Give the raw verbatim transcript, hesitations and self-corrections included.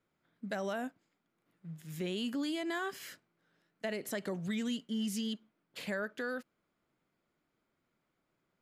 Bella vaguely enough that it's like a really easy character.